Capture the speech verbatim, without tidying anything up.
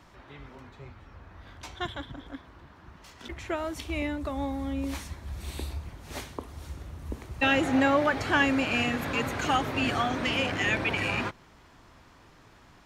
Maybe it won't take. The trail's here, guys. You guys know what time it is. It's coffee all day, every day.